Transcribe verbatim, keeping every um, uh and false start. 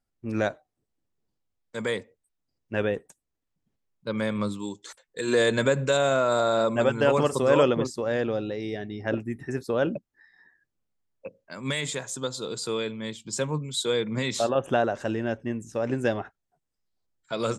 لا. نبات. نبات. تمام مظبوط. النبات ده نبات ده من هو يعتبر سؤال الخضروات ولا مش ولا- سؤال ولا ايه يعني؟ هل دي تحسب سؤال؟ ماشي احسبها سؤ- سؤال، ماشي بس المفروض مش سؤال، ماشي. خلاص لا لا، خلينا اتنين سؤالين زي ما احنا. خلاص